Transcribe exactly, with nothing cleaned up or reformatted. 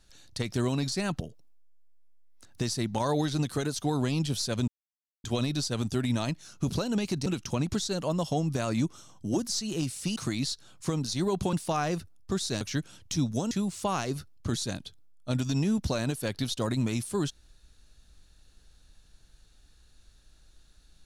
take their own example. They say borrowers in the credit score range of seven twenty to seven thirty-nine who plan to make a down of twenty percent on the home value would see a fee increase from zero point five percent to one point two five percent under the new plan effective starting May first.